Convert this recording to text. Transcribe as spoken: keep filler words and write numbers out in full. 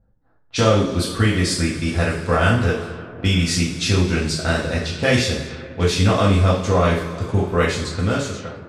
Jo was previously the head of brand at B B C Children's and Education, where she not only helped drive the corporation's commercial strategy,